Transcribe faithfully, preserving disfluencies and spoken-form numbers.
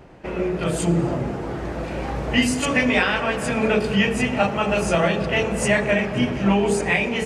Untersuchung. Bis zu dem Jahr neunzehnhundertvierzig hat man das Röntgen sehr kritiklos eingesetzt.